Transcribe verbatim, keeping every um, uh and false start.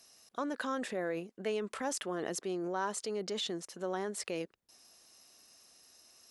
On the contrary, they impressed one as being lasting additions to the landscape.